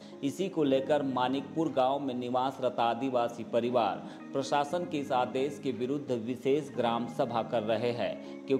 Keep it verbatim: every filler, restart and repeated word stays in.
इसी को लेकर मानिकपुर गांव में निवासरत आदिवासी परिवार प्रशासन के इस आदेश के विरुद्ध विशेष ग्राम सभा कर रहे हैं, क्योंकि